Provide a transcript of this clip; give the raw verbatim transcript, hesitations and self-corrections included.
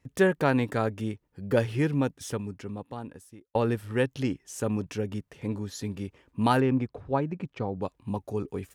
ꯚꯤꯇꯔꯀꯅꯤꯀꯥꯒꯤ ꯒꯍꯤꯔꯃꯊ ꯁꯃꯨꯗ꯭ꯔ ꯃꯄꯥꯟ ꯑꯁꯤ ꯑꯣꯂꯤꯚ ꯔꯤꯗꯂꯤ ꯁꯃꯨꯗ꯭ꯔꯒꯤ ꯊꯦꯡꯒꯨꯁꯤꯡꯒꯤ ꯃꯥꯂꯦꯝꯒꯤ ꯈ꯭ꯋꯥꯏꯗꯒꯤ ꯆꯥꯎꯕ ꯃꯀꯣꯜ ꯑꯣꯏ꯫